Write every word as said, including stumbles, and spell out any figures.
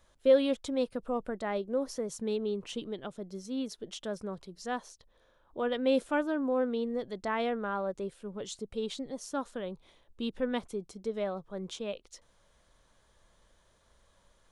Failure to make a proper diagnosis may mean treatment of a disease which does not exist, or it may furthermore mean that the dire malady from which the patient is suffering be permitted to develop unchecked.